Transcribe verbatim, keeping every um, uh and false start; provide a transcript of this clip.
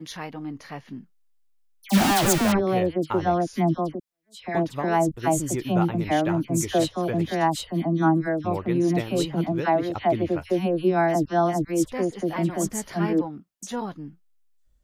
Entscheidungen treffen. Characterized by sustained impairment in social interaction and nonverbal communication and by repetitive behavior as well as repetitive inputs. Jordan.